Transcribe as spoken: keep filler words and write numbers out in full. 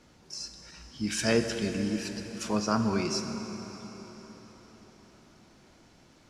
He felt relieved for some reason.